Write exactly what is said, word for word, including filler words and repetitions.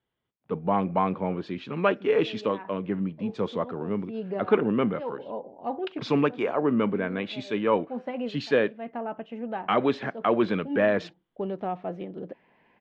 the bong bong conversation. I'm like, yeah. She started uh, giving me details so I could remember. I couldn't remember at first. So I'm like, yeah, I remember that night. She said, yo, she said, I was I was in a bad